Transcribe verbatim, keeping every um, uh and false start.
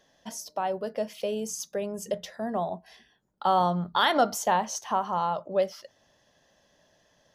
by Wicca Phase Springs Eternal. Um, I'm obsessed, haha, with